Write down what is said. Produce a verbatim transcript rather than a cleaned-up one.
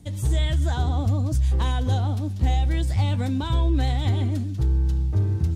It says, oh, I love Paris every moment.